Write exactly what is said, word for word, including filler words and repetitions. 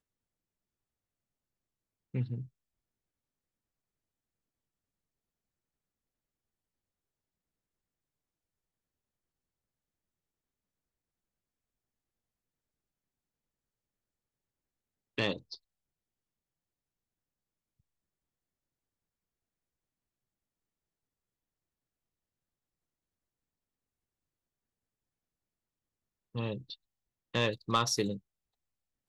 Hı hı. Evet. Evet. Evet. Marcel'in.